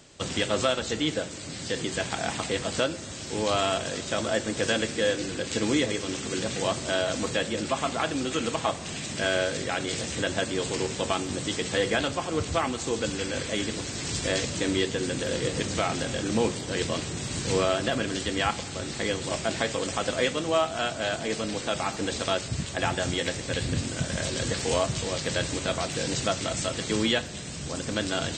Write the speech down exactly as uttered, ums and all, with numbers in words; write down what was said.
بغزارة شديدة شديدة حقيقة. وإن شاء الله أيضا كذلك التنويه أيضا قبل الإخوة مرتادي البحر بعدم نزول البحر يعني خلال هذه الظروف طبعا نتيجة هيجان البحر وارتفاع منسوب أي كمية ارتفاع الموج أيضا. ونأمل من الجميع الحيطة والحذر أيضا، وأيضا متابعة النشرات الإعلامية التي ترد من الإخوة، وكذلك متابعة نشرات الأرصاد الجوية. ونتمنى